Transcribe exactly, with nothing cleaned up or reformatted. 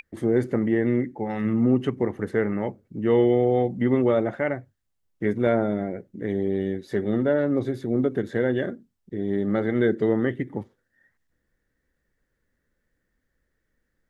ciudades también con mucho por ofrecer, ¿no? Yo vivo en Guadalajara, que es la eh, segunda, no sé, segunda, tercera ya, eh, más grande de todo México.